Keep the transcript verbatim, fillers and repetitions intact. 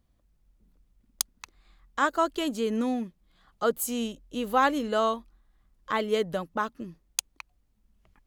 Akɔkejenu ɔti ivali lɔ aliɛ dɔnkpakun.